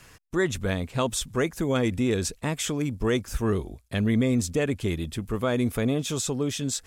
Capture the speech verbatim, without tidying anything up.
Bridgebank helps breakthrough ideas actually break through and remains dedicated to providing financial solutions